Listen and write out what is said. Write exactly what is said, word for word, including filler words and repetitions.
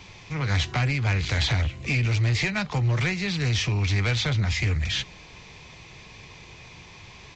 Gaspar y Baltasar, y los menciona como reyes de sus diversas naciones.